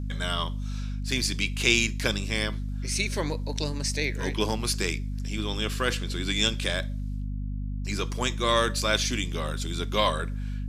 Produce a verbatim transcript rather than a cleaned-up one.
now seems to be Cade Cunningham. Is he from Oklahoma State, right? Oklahoma State. He was only a freshman, so he's a young cat. He's a point guard slash shooting guard, so he's a guard.